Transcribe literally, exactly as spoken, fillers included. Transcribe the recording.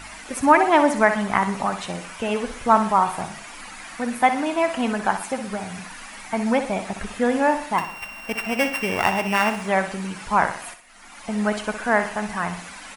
This morning I was working at an orchard, gay with plum blossom, when suddenly there came a gust of wind, and with it a peculiar effect that hitherto I had not observed in these parts, and which recurred from time to time.